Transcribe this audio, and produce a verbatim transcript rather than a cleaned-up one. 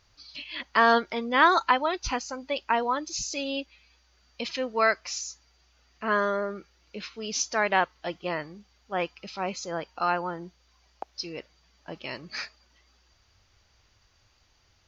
Um, and now I want to test something. I want to see if it works um, if we start up again. Like if I say like, oh, I want to do it again.